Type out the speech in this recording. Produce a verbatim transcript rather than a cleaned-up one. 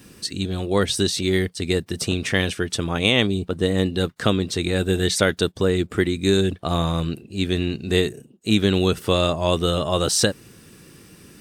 It's even worse this year to get the team transferred to Miami, but they end up coming together. They start to play pretty good. Um, even they, even with uh, all the all the set